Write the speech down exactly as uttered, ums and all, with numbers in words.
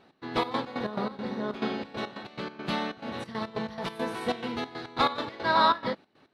on and on and on. Time will pass the same, on and on and on.